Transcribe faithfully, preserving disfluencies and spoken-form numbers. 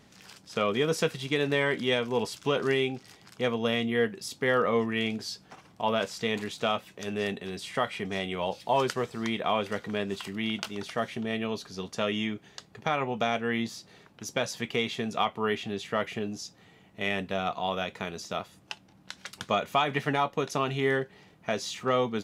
So the other stuff that you get in there, you have a little split ring, you have a lanyard, spare O-rings, all that standard stuff, and then an instruction manual. Always worth a read. I always recommend that you read the instruction manuals because it'll tell you compatible batteries, the specifications, operation instructions, and uh, all that kind of stuff. But five different outputs on here. Has strobe as